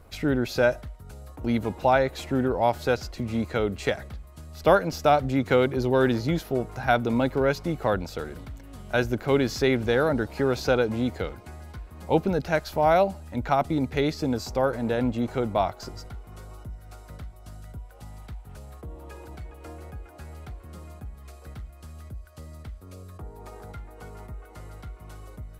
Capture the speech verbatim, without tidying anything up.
Extruder set, leave apply extruder offsets to G-code checked. Start and stop G-code is where it is useful to have the microSD card inserted, as the code is saved there under Cura Setup G-code. Open the text file and copy and paste in the start and end G-code boxes.